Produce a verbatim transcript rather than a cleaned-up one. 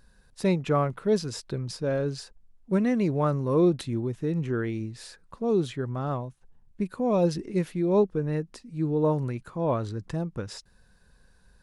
Saint John Chrysostom says, "When any one loads you with injuries, close your mouth, because if you open it you will only cause a tempest."